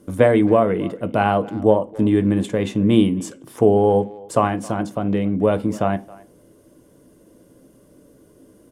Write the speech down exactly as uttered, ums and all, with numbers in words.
very worried about what the new administration means for science, science funding, working science.